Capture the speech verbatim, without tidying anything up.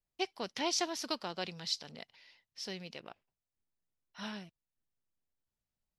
結構代謝はすごく上がりましたね。そういう意味では。はい。